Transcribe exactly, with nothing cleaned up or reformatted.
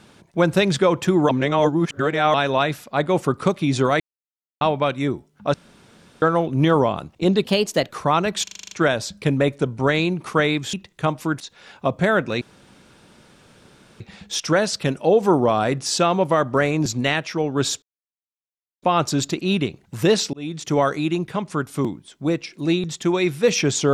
When things go too wrong in my life, I go for cookies or ice. How about you? A external neuron indicates that chronic stress can make the brain crave sweet comforts. Apparently, stress can override some of our brain's natural responses to eating. This leads to our eating comfort foods, which leads to a vicious circle.